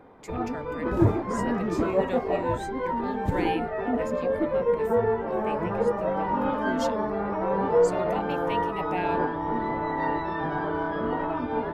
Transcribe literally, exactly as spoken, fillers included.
to interpret so that you don't use your own brain lest you come up with what they think is the wrong conclusion. So it got me thinking about